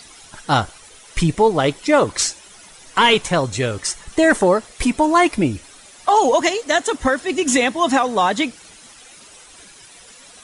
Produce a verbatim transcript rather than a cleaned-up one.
Uh, people like jokes. I tell jokes. Therefore, people like me. Oh, okay, that's a perfect example of how logic